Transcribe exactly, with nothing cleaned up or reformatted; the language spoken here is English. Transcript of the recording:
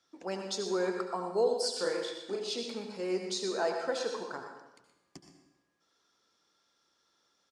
Went to work on Wall Street, which she compared to a pressure cooker.